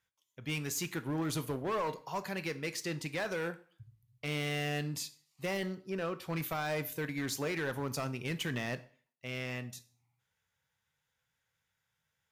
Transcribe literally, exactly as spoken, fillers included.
being the secret rulers of the world all kind of get mixed in together. And then, you know, twenty-five, thirty years later, everyone's on the internet and